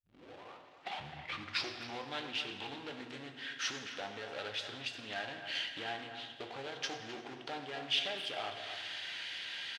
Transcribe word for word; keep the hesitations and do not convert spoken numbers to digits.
Çünkü çok normal bir şey. Bunun da nedeni şuymuş, ben biraz araştırmıştım yani. Yani o kadar çok yokluktan gelmişler ki artık.